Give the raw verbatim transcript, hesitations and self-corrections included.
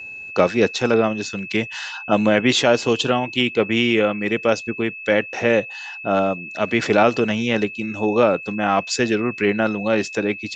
काफी अच्छा लगा मुझे सुन के। अ, मैं भी शायद सोच रहा हूँ कि कभी अ, मेरे पास भी कोई पेट है। अ, अभी फिलहाल तो नहीं है, लेकिन होगा तो मैं आपसे जरूर प्रेरणा लूंगा इस तरह की